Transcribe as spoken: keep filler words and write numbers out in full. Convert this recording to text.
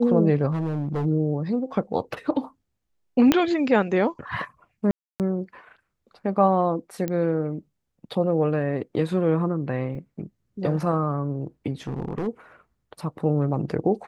그런 오, 일을 하면 너무 행복할 것 같아요. 엄청 신기한데요? 음, 제가 지금, 저는 원래 예술을 하는데, 네. 영상 위주로 작품을 만들고